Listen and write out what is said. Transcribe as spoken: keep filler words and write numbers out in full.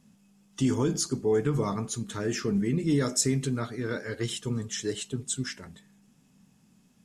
Die Holzgebäude waren zum Teil schon wenige Jahrzehnte nach ihrer Errichtung in schlechtem Zustand.